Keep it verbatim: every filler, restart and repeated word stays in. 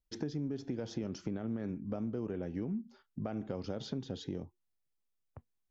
aquestes investigacions finalment van veure la llum, van causar sensació.